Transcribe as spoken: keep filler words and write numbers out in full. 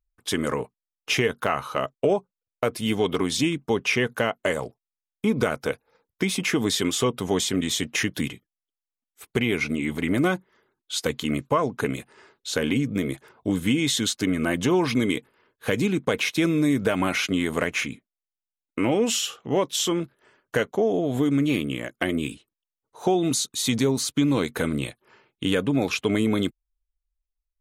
к Циммеру ЧКХО от его друзей по ЧКЛ. И дата — тысяча восемьсот восемьдесят четыре. В прежние времена с такими палками, солидными, увесистыми, надежными, ходили почтенные домашние врачи. «Ну-с, Вотсон, какого вы мнения о ней?» Холмс сидел спиной ко мне, и я думал, что мои манипуляции